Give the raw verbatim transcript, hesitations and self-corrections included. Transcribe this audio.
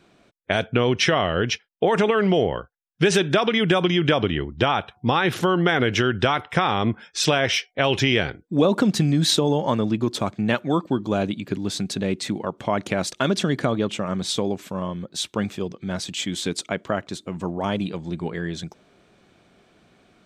at no charge, or to learn more, visit www.myfirmmanager.com slash LTN. Welcome to New Solo on the Legal Talk Network. We're glad that you could listen today to our podcast. I'm attorney Kyle Gelcher. I'm a solo from Springfield, Massachusetts. I practice a variety of legal areas, including